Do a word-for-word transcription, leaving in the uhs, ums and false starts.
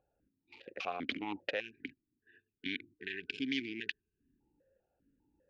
rapidement et les premiers moments